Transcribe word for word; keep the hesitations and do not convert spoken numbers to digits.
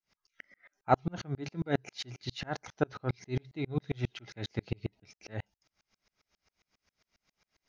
Албаныхан бэлэн байдалд шилжиж шаардлагатай тохиолдолд иргэдийг нүүлгэн шилжүүлэх ажлыг хийхэд бэлтлээ.